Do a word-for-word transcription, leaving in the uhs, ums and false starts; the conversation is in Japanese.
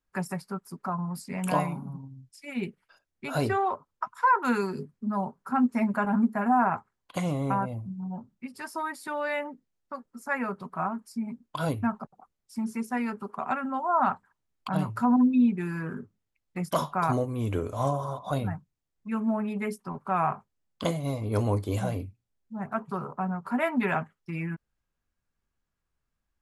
かした一つかもしれないし、一応、ハーブの観点から見たら、あの一応そういう消炎作用とか、なんか、鎮静作用とかあるのは、あの、カモミールですとか、カモミール、ああ、はい。ヨモギですとか、ええ、ヨモギ、はい。あと、あの、カレンデュラっていう、